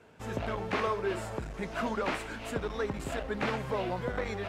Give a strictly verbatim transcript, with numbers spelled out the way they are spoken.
This dude blow this, and kudos to the lady sipping Nuvo. I'm faded